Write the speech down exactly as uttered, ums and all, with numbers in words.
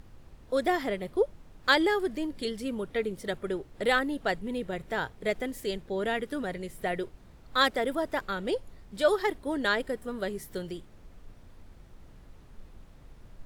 ఉదాహరణకు, అల్లావుద్దీన్ ఖిల్జీ ముట్టడించినప్పుడు రాణి పద్మిని భర్త రతన్ సేన్ పోరాడుతూ మరణిస్తాడు, ఆ తరువాత ఆమె జౌహర్కు నాయకత్వం వహిస్తుంది.